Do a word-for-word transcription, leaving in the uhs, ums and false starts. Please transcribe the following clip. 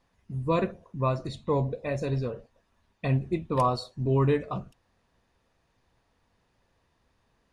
Work was stopped as a result, and it was boarded up.